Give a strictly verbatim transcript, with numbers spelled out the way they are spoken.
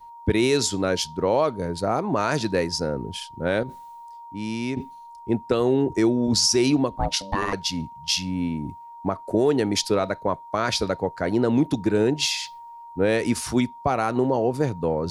preso nas drogas há mais de dez anos, né? E então eu usei uma quantidade de maconha misturada com a pasta da cocaína muito grande, né? E fui parar numa overdose.